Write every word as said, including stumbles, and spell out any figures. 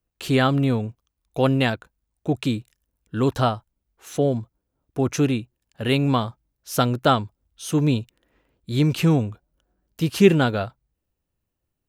खियाम न्योंग, Konyak, Kuki, Lotha, foam, Pochury, Rengma, Sangtam, Sumi, Yimkhiung, Tikhir Naga